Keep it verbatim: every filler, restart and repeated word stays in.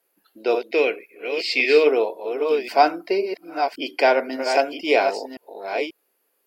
Doctor Isidoro Oro Infante y Carmen Santiago.